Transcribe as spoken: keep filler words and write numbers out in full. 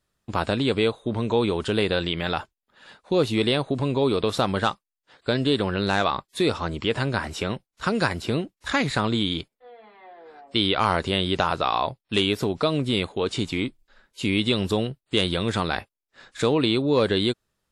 把它列为狐朋狗友之类的里面了，或许连狐朋狗友都算不上。跟这种人来往，最好你别谈感情，谈感情太伤利益。第二天一大早，李素刚进火器局，许敬宗便迎上来，手里握着一